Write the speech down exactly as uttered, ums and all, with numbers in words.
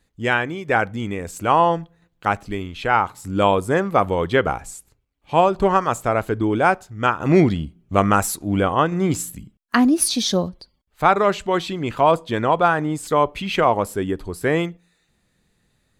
یعنی در دین اسلام قتل این شخص لازم و واجب است. حال تو هم از طرف دولت مأموری و مسئول آن نیستی. انیس چی شد؟ فراش باشی میخواست جناب انیس را پیش آقا سید حسین